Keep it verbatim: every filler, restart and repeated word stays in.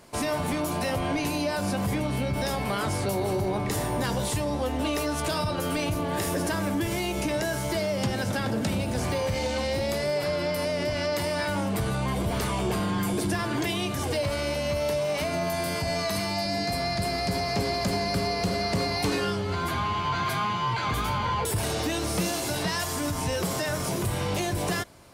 Infused in me as infused within my soul. Now it's showing me, it's calling me. It's time to make a stand. It's time to make a stand. It's time to make a stand. This is the last resistance. It's time.